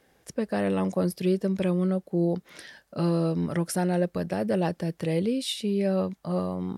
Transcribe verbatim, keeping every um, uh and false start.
pe care l-am construit împreună cu uh, Roxana Lepădat de la Teatreli și uh, uh,